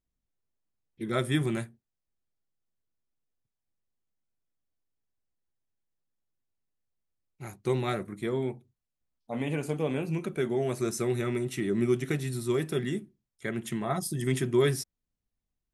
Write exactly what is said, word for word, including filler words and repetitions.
Jogar vivo, né? Ah, tomara, porque eu. A minha geração, pelo menos, nunca pegou uma seleção realmente. Eu me iludi com a de dezoito ali, que era no timaço, de vinte e dois.